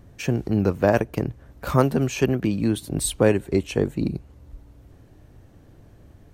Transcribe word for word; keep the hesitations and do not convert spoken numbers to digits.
In the Vatican, condoms shouldn't be used in spite of H I V.